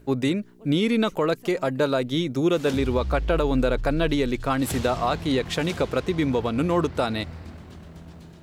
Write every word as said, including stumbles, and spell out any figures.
ಉದ್ದೀನ್ ನೀರಿನ ಕೊಳಕ್ಕೆ ಅಡ್ಡಲಾಗಿ ದೂರದಲ್ಲಿರುವ ಕಟ್ಟಡವೊಂದರ ಕನ್ನಡಿಯಲ್ಲಿ ಕಾಣಿಸಿದ ಆಕೆಯ ಕ್ಷಣಿಕ ಪ್ರತಿಬಿಂಬವನ್ನು ನೋಡುತ್ತಾನೆ.